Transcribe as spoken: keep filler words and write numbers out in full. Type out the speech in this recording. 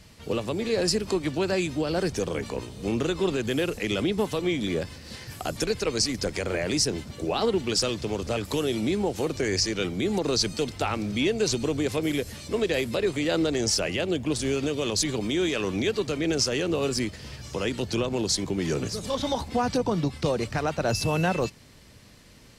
O la familia de circo que pueda igualar este récord. Un récord de tener en la misma familia a tres trapecistas que realicen cuádruple salto mortal con el mismo fuerte, es decir, el mismo receptor también de su propia familia. No, mira, hay varios que ya andan ensayando, incluso yo tengo a los hijos míos y a los nietos también ensayando, a ver si por ahí postulamos los cinco millones. Nosotros somos cuatro conductores, Carla Tarazona, Ros